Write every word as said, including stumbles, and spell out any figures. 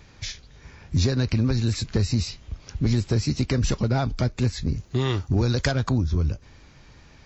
جانك المجلس التأسيسي، المجلس التأسيسي كان مش يقعد عام، قعد ثلاث سنين ولا كراكوز ولا